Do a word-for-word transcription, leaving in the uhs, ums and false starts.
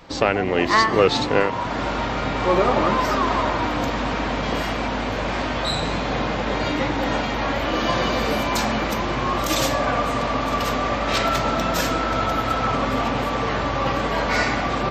Sign-in list, ah. list, yeah. Well, that one's.